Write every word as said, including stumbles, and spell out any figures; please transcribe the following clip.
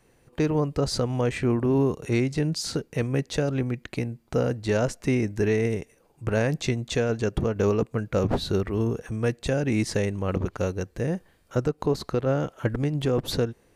ಕೊಟ್ಟಿರುವಂಥ some assured agents M H R ಲಿಮಿಟ್ಗಿಂತ ಜಾಸ್ತಿ ಇದ್ದರೆ ಬ್ರ್ಯಾಂಚ್ ಇನ್ಚಾರ್ಜ್ ಅಥವಾ development officer M H R E sign ಮಾಡಬೇಕಾಗತ್ತೆ. ಅದಕ್ಕೋಸ್ಕರ ಅಡ್ಮಿನ್ ಜಾಬ್ಸಲ್ಲಿ